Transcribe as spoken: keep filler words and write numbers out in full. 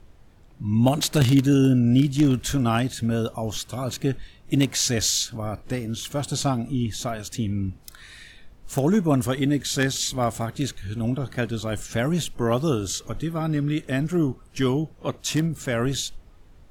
Monsterhittet Need You Tonight med australske In Excess var dagens første sang i sejrsteamen. Forløberen for In Excess var faktisk nogen, der kaldte sig Farris Brothers, og det var nemlig Andrew, Joe og Tim Farris.